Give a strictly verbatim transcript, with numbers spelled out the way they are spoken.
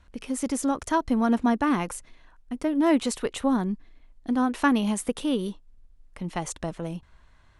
because it is locked up in one of my bags. I don't know just which one, and Aunt Fanny has the key," confessed Beverly.